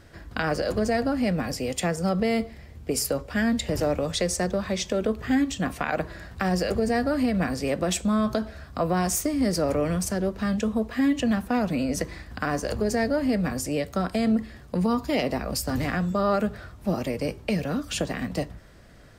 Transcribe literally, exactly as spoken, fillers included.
از گذرگاه مرزی جذابه بیست و پنج هزار و ششصد و هشتاد و پنج نفر از گذرگاه مرزی باشماق و سه هزار و نهصد و پنجاه و پنج نفر نیز از گذرگاه مرزی قائم واقع در استان انبار وارد عراق شدند.